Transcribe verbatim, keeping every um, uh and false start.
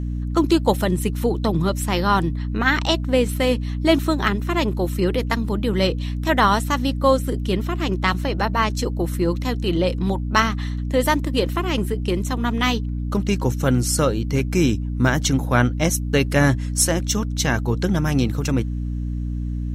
Công ty cổ phần dịch vụ tổng hợp Sài Gòn, mã ét vê xê, lên phương án phát hành cổ phiếu để tăng vốn điều lệ. Theo đó, Savico dự kiến phát hành tám phẩy ba mươi ba triệu cổ phiếu theo tỷ lệ một ba. Thời gian thực hiện phát hành dự kiến trong năm nay. Công ty cổ phần Sợi Thế Kỷ, mã chứng khoán ét tê ca sẽ chốt trả cổ tức năm hai nghìn không trăm mười tám.